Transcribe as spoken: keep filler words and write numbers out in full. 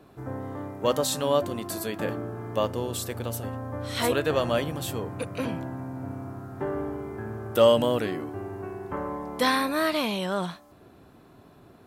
私の後に続いて罵倒してください。はい、それでは参りましょう。黙れよ。黙れよ。